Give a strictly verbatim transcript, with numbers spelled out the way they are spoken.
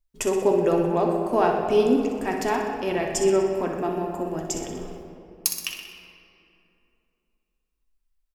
to kuom dongruok koa piny kata e ratiro kod mamoko motelo.